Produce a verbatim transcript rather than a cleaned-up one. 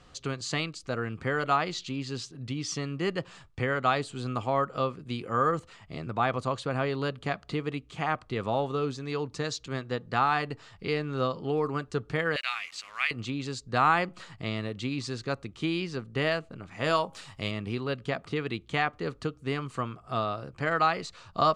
Testament saints that are in paradise. Jesus descended. Paradise was in the heart of the earth, and the Bible talks about how he led captivity captive. All of those in the Old Testament that died in the Lord went to paradise, all right? And Jesus died, and uh, Jesus got the keys of death and of hell, and he led captivity captive, took them from uh, paradise up